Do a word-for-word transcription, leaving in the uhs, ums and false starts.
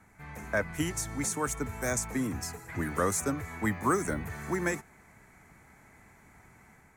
At Pete's, we source the best beans. We roast them, we brew them, we make